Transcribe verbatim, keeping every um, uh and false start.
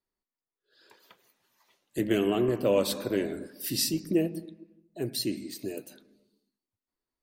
Ik bin lang net ôfskreaun, fysyk net en psykysk net.